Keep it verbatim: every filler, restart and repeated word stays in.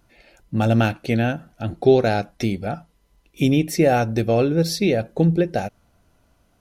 Ma la macchina, ancora attiva, inizia a devolversi e a completare.